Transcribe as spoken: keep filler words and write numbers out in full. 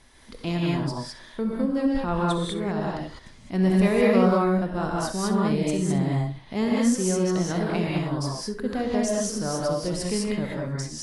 animals, from whom their powers were derived, and the fairy lore about swan maids and men, and seals and other animals who could divest themselves of their skin coverings.